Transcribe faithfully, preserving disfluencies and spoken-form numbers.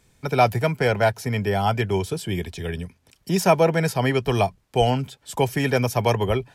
ത്തിലധികം പേർ വാക്സിനിന്റെ ആദ്യ ഡോസ് സ്വീകരിച്ചു കഴിഞ്ഞു. ഈ സബർബിന് സമീപത്തുള്ള പോൺസ്, സ്കോഫീൽഡ് എന്ന സബർബുകൾ